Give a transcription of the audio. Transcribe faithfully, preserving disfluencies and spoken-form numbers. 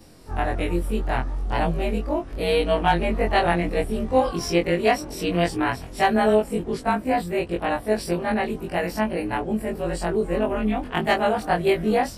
Para pedir cita para un médico eh, normalmente tardan entre cinco y siete días, si no es más. Se han dado circunstancias de que para hacerse una analítica de sangre en algún centro de salud de Logroño han tardado hasta diez días